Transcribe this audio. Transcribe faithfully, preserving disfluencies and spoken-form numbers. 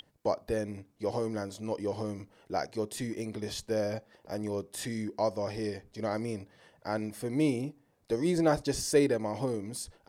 but then your homeland's not your home. Like, you're too English there and you're too other here. Do you know what I mean? And for me, the reason I just say they're my homes